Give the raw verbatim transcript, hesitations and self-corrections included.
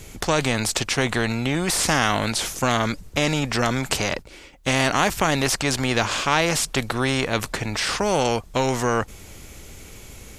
plugins to trigger new sounds from any drum kit. And I find this gives me the highest degree of control over